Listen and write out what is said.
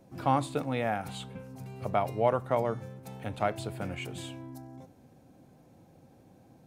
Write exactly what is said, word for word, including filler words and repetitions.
Constantly ask about watercolor and types of finishes.